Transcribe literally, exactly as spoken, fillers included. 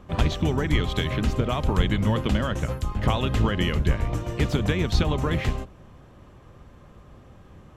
High school radio stations that operate in North America. College Radio Day. It's a day of celebration.